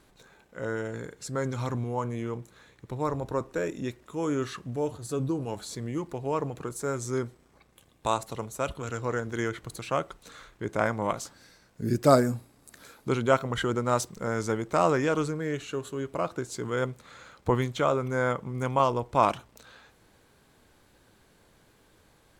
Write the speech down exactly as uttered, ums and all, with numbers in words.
е, сімейну гармонію. І поговоримо про те, якою ж Бог задумав сім'ю. Поговоримо про це з пастором церкви Григорій Андрійович Пастушак. Вітаємо вас. Вітаю. Дуже дякуємо, що ви до нас е, завітали. Я розумію, що в своїй практиці ви повінчали не, немало пар.